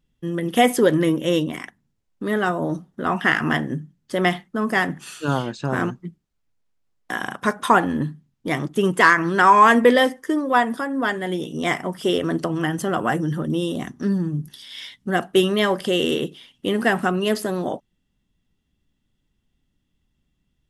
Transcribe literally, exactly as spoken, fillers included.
มันแค่ส่วนหนึ่งเองอ่ะเมื่อเราลองหามันใช่ไหมต้องการใช่ใช่ความเอ่อพักผ่อนอย่างจริงจังนอนไปเลยครึ่งวันค่อนวันอะไรอย่างเงี้ยโอเคมันตรงนั้นสำหรับวัยคุณโทนี่อ่ะอืมสำหรับปิงเนี่ยโอเคปิงต้องการความเงียบสงบ